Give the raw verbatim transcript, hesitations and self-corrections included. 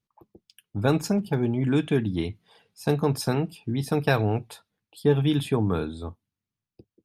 vingt-cinq avenue Letellier, cinquante-cinq, huit cent quarante, Thierville-sur-Meuse